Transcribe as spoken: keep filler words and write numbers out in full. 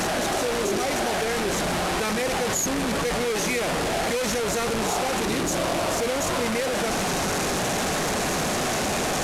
São os mais modernos da América do Sul, em tecnologia que hoje é usada nos Estados Unidos, serão os primeiros da